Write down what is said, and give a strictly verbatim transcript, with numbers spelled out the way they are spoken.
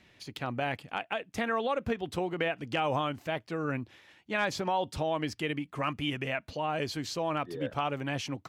to come back. I, I, Tanner, a lot of people talk about the go-home factor and, you know, some old-timers get a bit grumpy about players who sign up yeah. to be part of a national